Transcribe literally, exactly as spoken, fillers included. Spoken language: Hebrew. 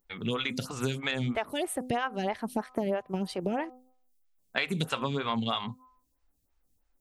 ולא להתאכזב מהם. אתה יכול לספר אבל איך הפכת להיות מר שיבולת? הייתי בצבא בממר"ם.